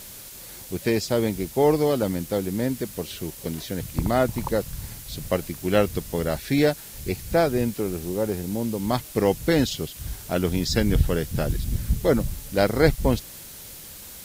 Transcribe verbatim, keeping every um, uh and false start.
Ustedes saben que Córdoba, lamentablemente, por sus condiciones climáticas, su particular topografía, está dentro de los lugares del mundo más propensos a los incendios forestales. Bueno, la responsabilidad